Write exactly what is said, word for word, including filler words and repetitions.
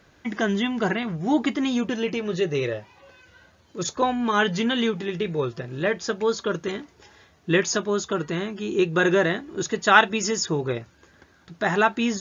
Consume कर रहे हैं वो कितनी यूटिलिटी मुझे दे रहा है, उसको हम मार्जिनल यूटिलिटी बोलते हैं। लेट सपोज करते हैं लेट सपोज करते हैं कि एक बर्गर है, उसके चार पीसेस हो गए, तो पहला पीस